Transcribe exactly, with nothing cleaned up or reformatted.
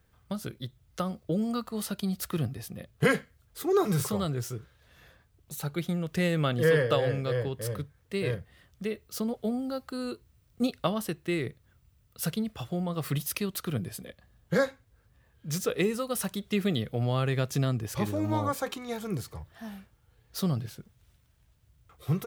まず一旦音楽を先に作るんですね。え、そうなんですか？そうなんです。作品のテーマに沿った音楽を作って、えーえーえー、でその音楽に合わせて先にパフォーマーが振り付けを作るんですね。え、実は映像が先っていう風に思われがちなんですけれども、パフォーマーが先にやるんですか？はい、そうなんです。本当